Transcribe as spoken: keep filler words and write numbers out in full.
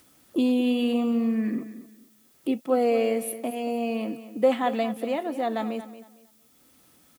y, y pues eh, dejarla enfriar, o sea, la mezcla